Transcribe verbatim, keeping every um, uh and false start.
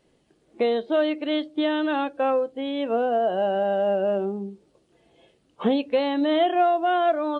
que soy cristiana cautiva, ay, que me robaron